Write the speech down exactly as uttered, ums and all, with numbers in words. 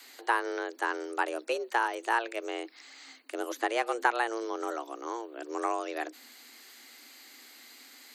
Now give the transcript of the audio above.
tan, tan variopinta y tal, que me, que me gustaría contarla en un monólogo, ¿no? El monólogo divertido.